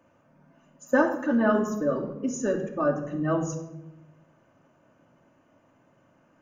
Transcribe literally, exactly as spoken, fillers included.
South Connellsville is served by the Connellsville